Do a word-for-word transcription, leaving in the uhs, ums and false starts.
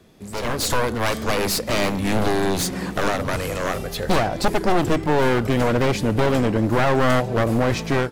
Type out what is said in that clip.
They don't store it in the right place, and you lose a lot of money and a lot of material. Yeah, typically when people are doing a renovation, they're building, they're doing drywall, a lot of moisture.